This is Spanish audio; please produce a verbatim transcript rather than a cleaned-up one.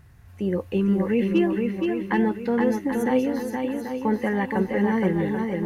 Amy Rayfield anotó dos ensayos contra la campeona del mundo.